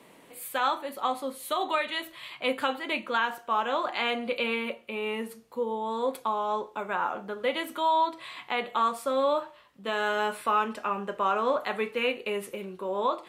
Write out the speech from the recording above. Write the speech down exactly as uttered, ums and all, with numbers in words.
Itself is also so gorgeous. It comes in a glass bottle and it is gold all around. The lid is gold and also the font on the bottle, everything is in gold.